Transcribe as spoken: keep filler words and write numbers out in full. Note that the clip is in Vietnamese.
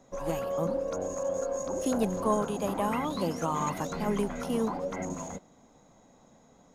gầy ốm. Khi nhìn cô đi đây đó gầy gò và cao liêu khiêu,